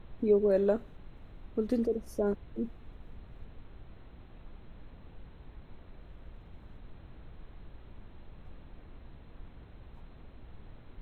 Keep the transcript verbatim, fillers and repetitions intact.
io quella. Molto interessante.